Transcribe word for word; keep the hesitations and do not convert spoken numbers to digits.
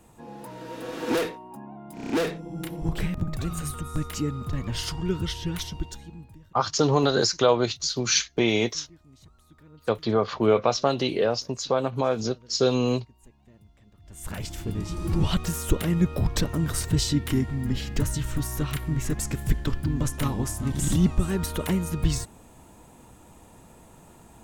Nee. Nee. Okay, und jetzt hast du bei dir in deiner Schule Recherche betrieben? achtzehnhundert ist, glaube ich, zu spät. Ich glaube, die war früher. Was waren die ersten zwei nochmal? siebzehn... Das reicht für dich. Du hattest so eine gute Angstfläche gegen mich, dass die Flüster hatten mich selbst gefickt, doch du machst daraus nichts. Lieber reimst du ein, so wie